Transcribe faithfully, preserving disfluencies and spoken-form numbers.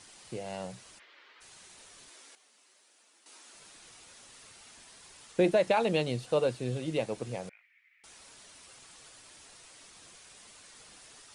点。所以在家里面你喝的其实是一点都不甜的。